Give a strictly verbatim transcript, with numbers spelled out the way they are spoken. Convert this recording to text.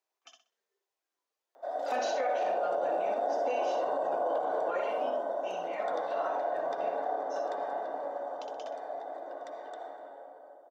Construction of the new station involved widening a narrow high